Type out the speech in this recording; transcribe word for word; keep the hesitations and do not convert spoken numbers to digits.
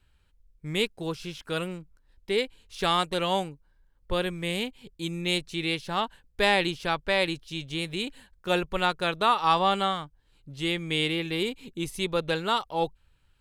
में कोशश करङ ते शांत रौह्‌ङ पर में इन्ने चिरै शा भैड़ी शा भैड़ी चीजें दी कल्पना करदा आवा ना आं जे मेरे लेई इस्सी बदलना औखा ।